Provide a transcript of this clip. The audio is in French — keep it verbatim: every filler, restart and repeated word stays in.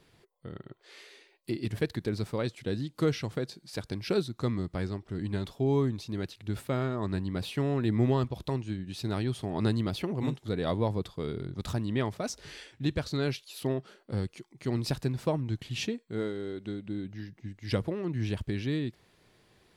Euh, et, et le fait que Tales of Arise, tu l'as dit, coche en fait certaines choses, comme euh, par exemple une intro, une cinématique de fin en animation, les moments importants du, du scénario sont en animation, vraiment, mmh. vous allez avoir votre, euh, votre animé en face, les personnages qui, sont, euh, qui, qui ont une certaine forme de cliché euh, de, de, du, du, du Japon, du J R P G,